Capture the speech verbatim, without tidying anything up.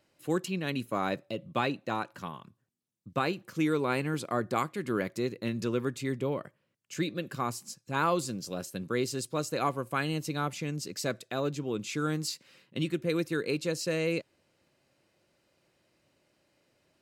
fourteen ninety-five at byte dot com. Byte clear liners are doctor-directed and delivered to your door. Treatment costs thousands less than braces, plus they offer financing options, accept eligible insurance, and you could pay with your H S A.